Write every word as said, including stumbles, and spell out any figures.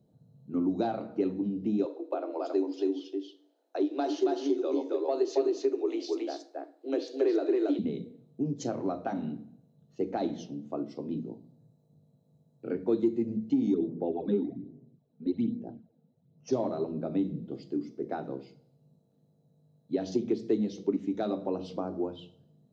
no lugar que algún día ocuparon os deuses, a imaxe do ídolo que pode ser un futbolista, unha estrela de cine, un charlatán, cecais un falso amigo. Recóllete en ti, ou pobo meu, medita, chora longamente os teus pecados, e así que esteñes purificado polas vaguas,